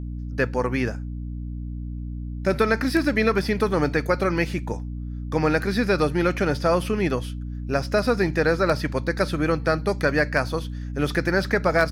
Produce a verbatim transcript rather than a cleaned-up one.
de por vida. Tanto en la crisis de mil novecientos noventa y cuatro en México, como en la crisis de dos mil ocho en Estados Unidos, las tasas de interés de las hipotecas subieron tanto que había casos en los que tenías que pagar